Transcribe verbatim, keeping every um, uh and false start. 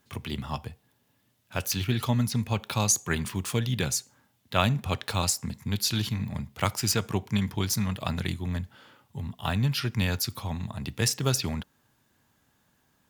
Problem habe. Herzlich willkommen zum Podcast Brain Food for Leaders, dein Podcast mit nützlichen und praxiserprobten Impulsen und Anregungen, um einen Schritt näher zu kommen an die beste Version.